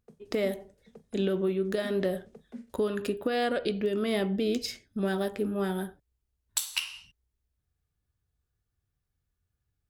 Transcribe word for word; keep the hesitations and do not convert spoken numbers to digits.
tek i lobo Uganda kun kikwero i dwe me abic mwaka ki mwaka.